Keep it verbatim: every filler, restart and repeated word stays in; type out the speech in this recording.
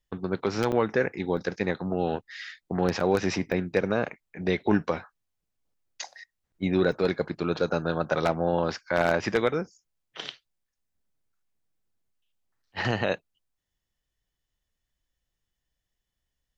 un montón de cosas a Walter y Walter tenía como, como esa vocecita interna de culpa y dura todo el capítulo tratando de matar a la mosca. ¿Sí te acuerdas?